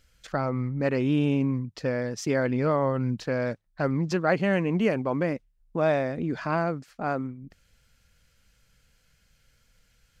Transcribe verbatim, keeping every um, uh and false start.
from Medellin to Sierra Leone to um, right here in India, in Bombay, where you have um,